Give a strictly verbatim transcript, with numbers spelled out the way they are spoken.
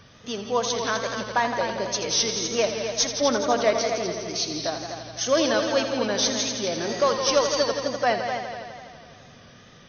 顶或是他的一般的一个解释里面是不能够再制定死刑的。所以呢，贵部呢是不是也能够就这个部分